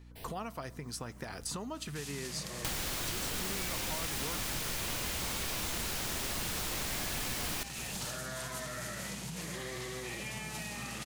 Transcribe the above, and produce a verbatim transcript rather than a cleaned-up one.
quantify things like that. So much of it is just doing the hard work.